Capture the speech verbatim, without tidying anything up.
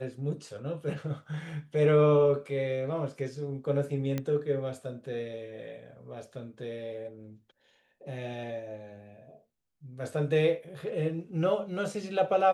es mucho, ¿no? Pero, pero que, vamos, que es un conocimiento que bastante, bastante, eh, bastante, eh, no, no sé si la palabra